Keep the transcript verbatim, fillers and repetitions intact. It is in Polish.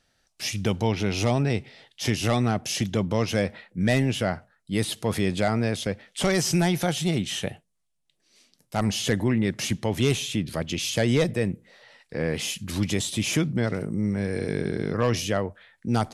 Przy doborze żony, czy żona przy doborze męża jest powiedziane, że co jest najważniejsze. Tam szczególnie przypowieści dwadzieścia jeden, dwudziesty siódmy rozdział na